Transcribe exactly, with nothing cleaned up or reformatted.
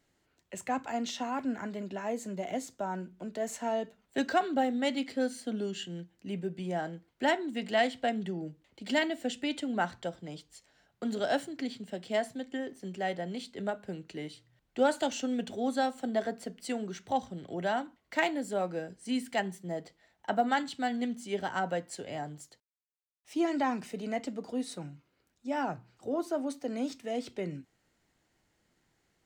Es gab einen Schaden an den Gleisen der S-Bahn und deshalb... Willkommen bei Medical Solution, liebe Bian. Bleiben wir gleich beim Du. Die kleine Verspätung macht doch nichts. Unsere öffentlichen Verkehrsmittel sind leider nicht immer pünktlich. Du hast doch schon mit Rosa von der Rezeption gesprochen, oder? Keine Sorge, sie ist ganz nett, aber manchmal nimmt sie ihre Arbeit zu ernst. Vielen Dank für die nette Begrüßung. Ja, Rosa wusste nicht, wer ich bin.